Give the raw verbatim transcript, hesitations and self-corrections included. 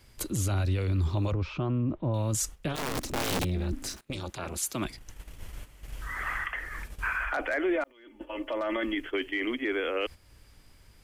zárja ön hamarosan. Az elmúlt négy évet mi határozta meg? Hát előjáróban talán annyit, hogy én úgy érem,